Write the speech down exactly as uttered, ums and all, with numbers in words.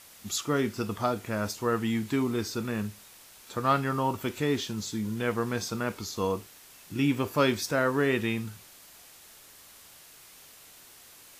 subscribe to the podcast wherever you do listen in. Turn on your notifications so you never miss an episode. Leave a five star rating.